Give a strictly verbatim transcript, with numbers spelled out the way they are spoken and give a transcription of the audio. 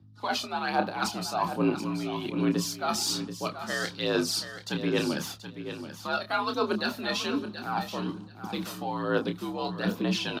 question that I had to ask myself when, when we when we discuss what prayer is to begin with. To begin with, I kind of look up a definition uh, from I think for the Google definition